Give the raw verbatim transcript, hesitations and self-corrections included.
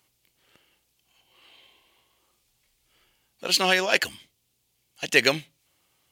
Let us know how you like them. I dig them.